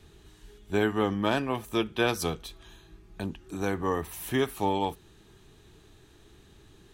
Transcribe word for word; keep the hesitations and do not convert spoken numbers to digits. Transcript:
They were men of the desert, and they were fearful of